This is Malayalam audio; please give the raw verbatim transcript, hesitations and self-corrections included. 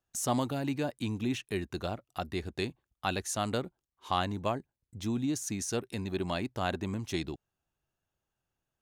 സമകാലിക ഇംഗ്ലീഷ് എഴുത്തുകാർ അദ്ദേഹത്തെ അലക്സാണ്ടർ, ഹാനിബാൾ, ജൂലിയസ് സീസർ എന്നിവരുമായി താരതമ്യം ചെയ്തു.